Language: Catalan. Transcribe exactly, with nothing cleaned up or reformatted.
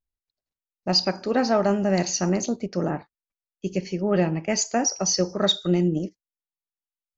Les factures hauran d'haver-se emès al titular, i que figure en aquestes el seu corresponent N I F.